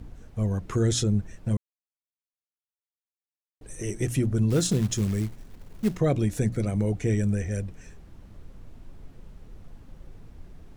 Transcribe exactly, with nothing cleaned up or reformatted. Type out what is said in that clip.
or a person. Now, if you've been listening to me, you probably think that I'm okay in the head.